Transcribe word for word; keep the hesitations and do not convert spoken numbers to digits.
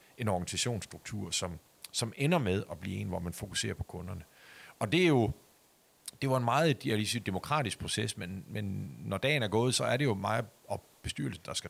en organisationsstruktur, som, som ender med at blive en, hvor man fokuserer på kunderne. Og det er jo det var en meget jeg vil sige, demokratisk proces, men, men når dagen er gået, så er det jo meget op bestyrelsen, der skal